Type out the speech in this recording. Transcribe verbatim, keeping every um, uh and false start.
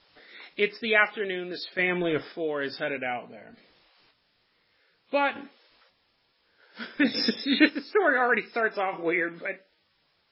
It's the afternoon. This family of four is headed out there. But the story already starts off weird, but